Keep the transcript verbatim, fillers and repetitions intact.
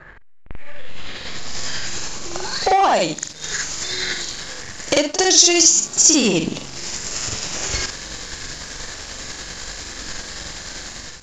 Ой, это же стиль.